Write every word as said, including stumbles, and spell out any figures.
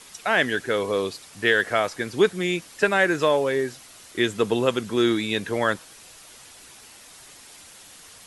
I am your co-host, Derek Hoskins. With me tonight, as always, is the beloved glue, Ian Torrance.